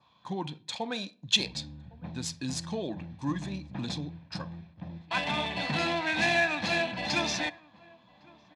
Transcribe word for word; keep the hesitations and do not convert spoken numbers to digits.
called Tommy Jet. This is called Groovy Little Trip.